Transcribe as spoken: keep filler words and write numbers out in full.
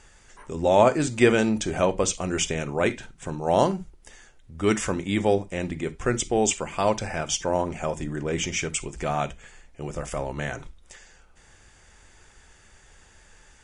The law is given to help us understand right from wrong, good from evil, and to give principles for how to have strong, healthy relationships with God and with our fellow man.